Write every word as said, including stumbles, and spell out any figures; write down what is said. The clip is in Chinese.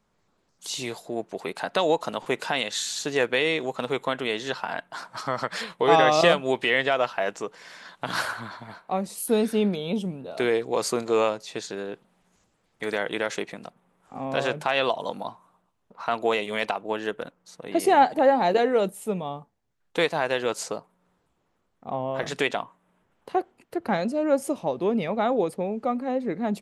几乎不会看，但我可能会看一眼世界杯，我可能会关注一眼日韩，我有点羡啊慕别人家的孩子。啊，孙兴民什么的。对，我孙哥确实有点有点水平的，但是哦，他也老了嘛，韩国也永远打不过日本，所他现以在他现在还在热刺吗？对他还在热刺，还是哦，队长。他他感觉在热刺好多年，我感觉我从刚开始看球